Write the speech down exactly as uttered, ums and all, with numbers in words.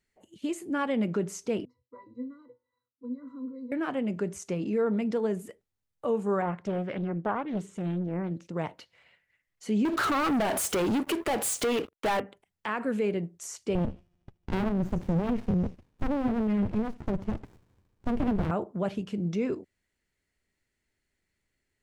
he's not in a good state. Right? You're not, when you're hungry, you're not in a good state. Your amygdala is overactive and your body is saying you're in threat. So you calm that state. You get that state, that aggravated state in the situation. Thinking about what he can do.